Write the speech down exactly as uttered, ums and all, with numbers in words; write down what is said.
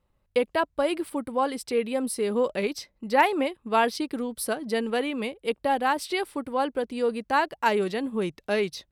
एकटा पैघ football stadium सेहो अछि जाहिमे वार्षिक रूपसँ जनवरीमे एकटा राष्ट्रीय फुटबॉल प्रतियोगिताक आयोजन होइत अछि।